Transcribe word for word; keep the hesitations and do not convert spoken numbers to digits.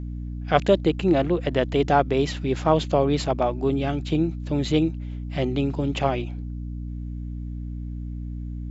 After taking a look at the database, we found stories about Goh Yihan Chao, Tsung Yeh, and Lee Khoon Choy.